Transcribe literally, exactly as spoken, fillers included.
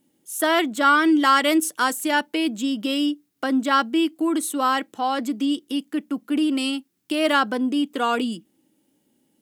Sir जान Lawrence आसेआ भेजी गेई पंजाबी घुड़सोआर फौज दी इक टुकड़ी ने घेराबंदी त्रौड़ी।